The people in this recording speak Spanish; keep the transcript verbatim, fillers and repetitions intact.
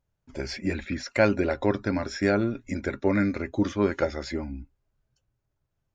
y el fiscal de la Corte Marcial interponen recurso de casación.